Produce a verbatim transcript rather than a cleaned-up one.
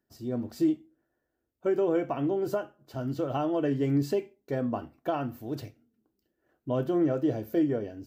市嘅牧師，去到佢辦公室陳述下我哋認識嘅民間苦情，內中有啲係非裔人